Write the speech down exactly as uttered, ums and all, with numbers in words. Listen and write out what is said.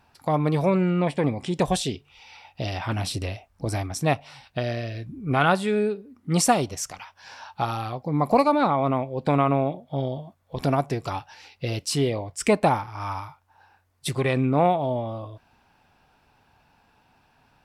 これは日本の人にも聞いてほしい、えー、話でございますね。えー、ななじゅうにさいですから、あこれ、まあ、これがまあ、あの、大人の、大人というか、えー、知恵をつけた、熟練の、